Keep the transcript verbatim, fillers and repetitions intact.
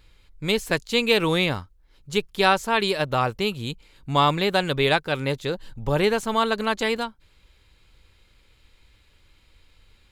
में सच्चें गै रोहें आं जे क्या साढ़ी अदालतें गी मामलें दा नबेड़ा करने च ब'रें दा समां लग्गना चाहिदा।